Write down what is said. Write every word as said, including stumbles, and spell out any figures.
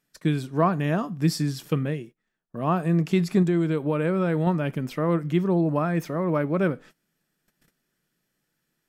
Because right now, this is for me, right? And the kids can do with it whatever they want. They can throw it, give it all away, throw it away, whatever.